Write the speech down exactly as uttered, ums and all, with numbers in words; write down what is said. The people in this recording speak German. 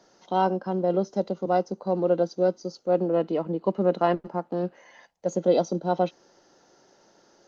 fragen kann, wer Lust hätte, vorbeizukommen oder das Word zu spreaden oder die auch in die Gruppe mit reinpacken, dass wir vielleicht auch so ein paar